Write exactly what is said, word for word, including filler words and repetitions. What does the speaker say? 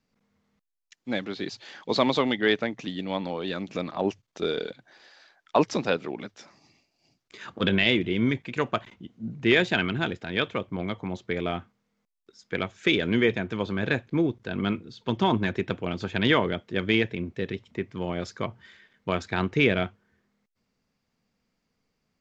Nej, precis. Och samma sak med Great Unclean One och egentligen allt, eh, allt sånt här är roligt. Och den är ju, det är mycket kroppar. Det jag känner med den här listan, jag tror att många kommer att spela, spela fel. Nu vet jag inte vad som är rätt mot den, men spontant när jag tittar på den så känner jag att jag vet inte riktigt vad jag ska, vad jag ska hantera.